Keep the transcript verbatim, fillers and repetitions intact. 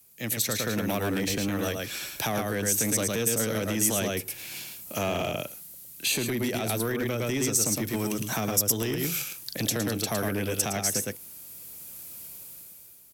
infrastructure in a modern nation, or like power grids, things like this? Are, are these like, uh, should we be as worried about these as some people would have us believe in terms of targeted attacks that